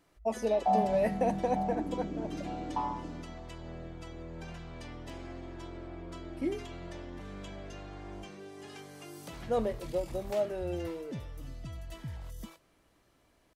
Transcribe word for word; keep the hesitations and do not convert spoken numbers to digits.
Posso la come? Qui? Non mais don- donne-moi le...